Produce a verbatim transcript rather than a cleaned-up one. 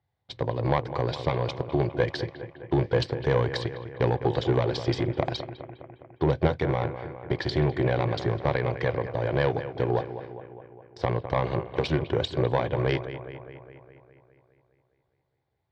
Tavalle matkalle sanoista tunteiksi, tunteista teoiksi ja lopulta syvälle sisimpääsi. Tulet näkemään, miksi sinunkin elämäsi on tarinan kerrontaa ja neuvottelua. Sanotaanhan, jo syntyessämme vaihdamme itse.